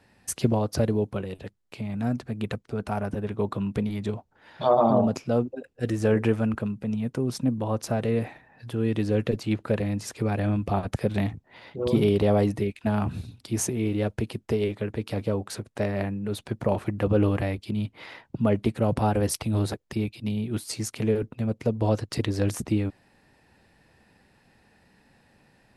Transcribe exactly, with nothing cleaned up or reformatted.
इसके बहुत सारे वो पढ़े रखे हैं ना, तो मैं गिटहब पे बता रहा था तेरे को, कंपनी है जो, हाँ वो हाँ। मतलब रिजल्ट ड्रिवन कंपनी है, तो उसने बहुत सारे जो ये रिजल्ट अचीव करे हैं जिसके बारे में हम बात कर रहे हैं, कि हम्म, एरिया वाइज देखना, कि इस एरिया पे कितने एकड़ पे क्या क्या उग सकता है, एंड उस पे प्रॉफिट डबल हो रहा है कि नहीं, मल्टी क्रॉप हार्वेस्टिंग हो सकती है कि नहीं, उस चीज़ के लिए उसने मतलब बहुत अच्छे रिजल्ट्स दिए।